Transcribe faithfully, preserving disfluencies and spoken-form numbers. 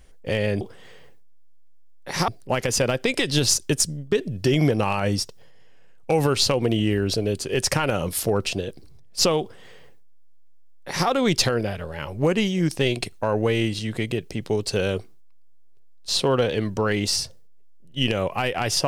And how, like I said, I think it just, it's been demonized over so many years, and it's, it's kind of unfortunate. So how do we turn that around? What do you think are ways you could get people to sort of embrace, you know, I, I saw